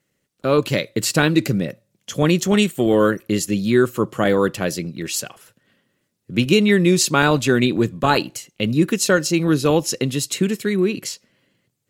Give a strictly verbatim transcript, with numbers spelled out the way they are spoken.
Okay, it's time to commit. twenty twenty-four is the year for prioritizing yourself. Begin your new smile journey with Byte, and you could start seeing results in just two to three weeks.